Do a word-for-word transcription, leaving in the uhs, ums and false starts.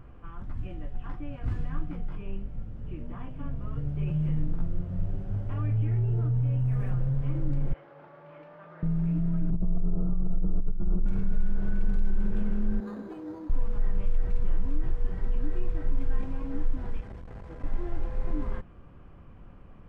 In the Tateyama Mountains chain to Daikanbo Station. Our journey will take around ten minutes and cover three point five